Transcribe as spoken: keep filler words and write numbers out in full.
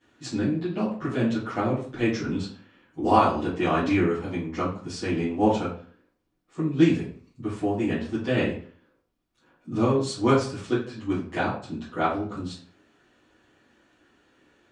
His name did not prevent a crowd of patrons, wild at the idea of having drunk the saline water, from leaving before the end of the day. Those worst afflicted with gout and gravel cons